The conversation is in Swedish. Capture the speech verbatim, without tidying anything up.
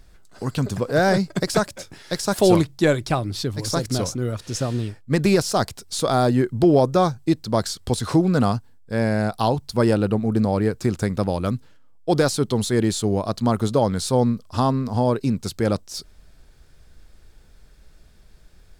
Orkar inte vara... Nej, exakt. exakt Folker så. kanske får exakt mest nu efter sändningen. Med det sagt så är ju båda ytterbackspositionerna eh, out vad gäller de ordinarie tilltänkta valen. Och dessutom så är det ju så att Marcus Danielsson, han har inte spelat